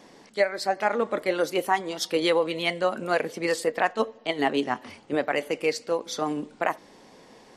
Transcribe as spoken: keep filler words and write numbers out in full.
Quiero resaltarlo porque en los diez años que llevo viniendo no he recibido este trato en la vida. Y me parece que esto son prácticas